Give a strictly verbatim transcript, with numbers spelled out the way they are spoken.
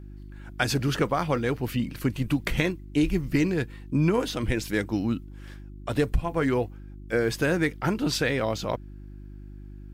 Altså, du skal bare holde lav profil, fordi du kan ikke vinde noget som helst ved at gå ud. Og der popper jo øh, stadigvæk andre sager også op.